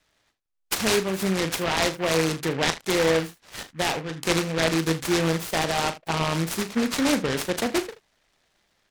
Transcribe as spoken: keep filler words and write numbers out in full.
tables in your driveway directive that we're getting ready to do and set up, um, so you can meet your neighbors, which I think